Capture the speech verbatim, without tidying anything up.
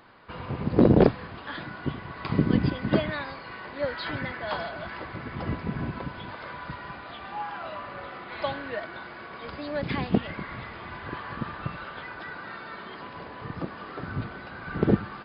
啊，我前天呢也有去那个公园哦，也是因为太黑。